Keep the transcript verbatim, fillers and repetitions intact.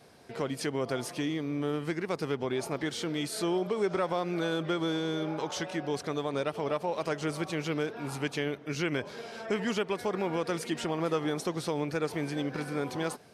Koalicji Obywatelskiej wygrywa te wybory, jest na pierwszym miejscu. Były brawa, były okrzyki, było skandowane Rafał, Rafał, a także zwyciężymy, zwyciężymy. W biurze Platformy Obywatelskiej przy Malmeda w Białymstoku są teraz między innymi prezydent miasta.